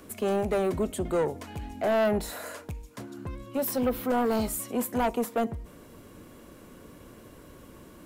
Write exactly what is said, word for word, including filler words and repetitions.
skin, then you're good to go. And you still look flawless. It's like you spent